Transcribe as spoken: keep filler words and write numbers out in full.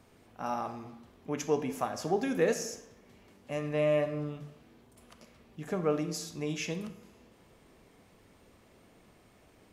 um, which will be fine. So we'll do this, and then you can release nation.